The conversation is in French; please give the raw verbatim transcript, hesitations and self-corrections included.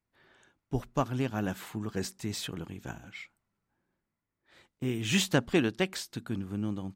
pour parler à la foule restée sur le rivage. Et juste après le texte que nous venons